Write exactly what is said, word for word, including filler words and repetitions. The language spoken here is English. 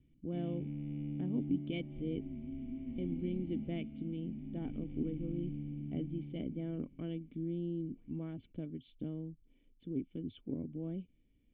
Well, I hope he gets it and brings it back to me, thought Uncle Wiggily, as he sat down on a green moss-covered stone to wait for the squirrel boy.